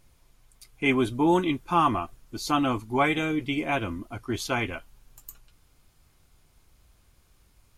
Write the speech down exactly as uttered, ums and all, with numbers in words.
He was born in Parma, the son of Guido di Adam, a crusader.